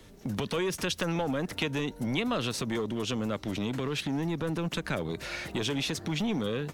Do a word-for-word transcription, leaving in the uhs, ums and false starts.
Bo to jest też ten moment, kiedy nie ma, że sobie odłożymy na później, bo rośliny nie będą czekały. Jeżeli się spóźnimy,